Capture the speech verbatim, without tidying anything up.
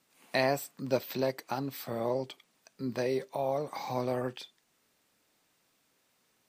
As the flag unfurled, they all hollered.